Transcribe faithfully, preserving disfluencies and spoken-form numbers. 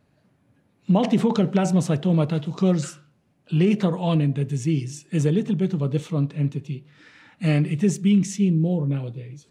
Multifocal plasmacytoma that occurs later on in the disease is a little bit of a different entity, and it is being seen more nowadays.